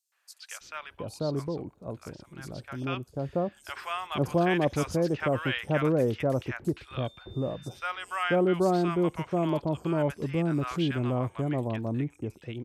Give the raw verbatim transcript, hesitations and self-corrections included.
Ska Sally Bowles, Sally Bowles alltså, alltså Michael karaktär. En stjärna på tredje klassens cabaret kallas för Kit Kat Club. Sally Bryan bor på samma pensionat och börjar med tiden lära känna varandra mycket